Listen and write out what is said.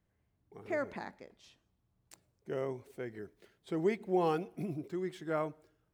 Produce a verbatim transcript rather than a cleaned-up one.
Wow. Care package. Go figure. So week one, two weeks ago,